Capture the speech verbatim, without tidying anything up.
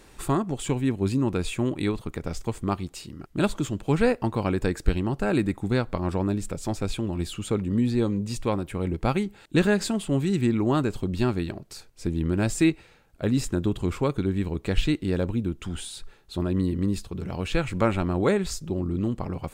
Enfin, pour survivre aux inondations et autres catastrophes maritimes. Mais lorsque son projet, encore à l'état expérimental, est découvert par un journaliste à sensation dans les sous-sols du Muséum d'Histoire Naturelle de Paris, les réactions sont vives et loin d'être bienveillantes. Sa vie menacée, Alice n'a d'autre choix que de vivre cachée et à l'abri de tous. Son ami et ministre de la Recherche, Benjamin Wells, dont le nom parlera